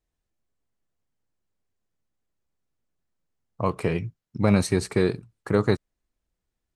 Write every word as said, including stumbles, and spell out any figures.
Ok. Bueno, sí es que creo que